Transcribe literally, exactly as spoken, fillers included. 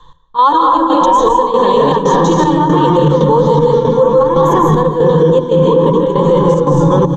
ஆரோக்கியமற்ற சோதனைகளை நான் வெற்றிகரமாக எதிர்க்கும் போது ஒரு பரவச உணர்வு என்னை தோற்கடிக்கிறது.